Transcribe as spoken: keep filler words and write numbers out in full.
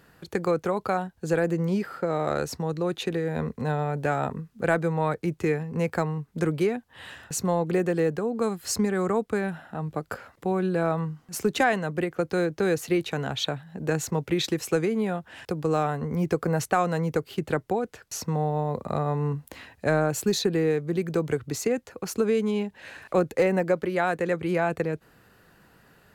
Tega otroka, zaradi njih uh, smo odločili, uh, da rabimo iti nekam drugje. Smo gledali dolgo v smeri Evrope, ampak bolj um, slučajno, bi rekla, to je, to je sreča naša, da smo prišli v Slovenijo. To bila ni tako enostavna, ni tako hitra pot. Smo um, uh, slišali veliko dobrih besed o Sloveniji od enega prijatelja, prijatelja.